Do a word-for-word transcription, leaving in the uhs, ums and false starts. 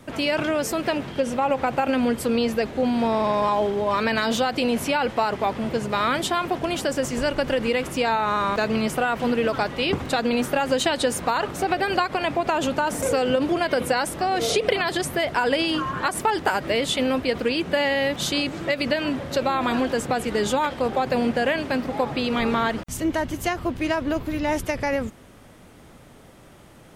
Ieri suntem câțiva locatari nemulțumiți de cum au amenajat inițial parcul acum câțiva ani și am făcut niște sesizări către Direcția de Administrare a Fondului Locativ, ce administrează și acest parc, să vedem dacă ne pot ajuta să-l îmbunătățească și prin aceste alei asfaltate și nu pietruite și, evident, ceva mai multe spații de joacă, poate un teren pentru copii mai mari. Sunt atâția copii la blocurile astea care